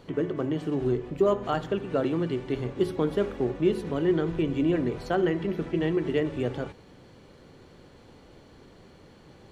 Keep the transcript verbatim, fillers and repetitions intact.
Belt बनने शुरू हुए जो आप आजकल की गाड़ियों में देखते हैं। इस कॉन्सेप्ट को निल्स वर्ले नाम के इंजीनियर ने साल नाइनटीन फिफ्टी नाइन में डिजाइन किया था।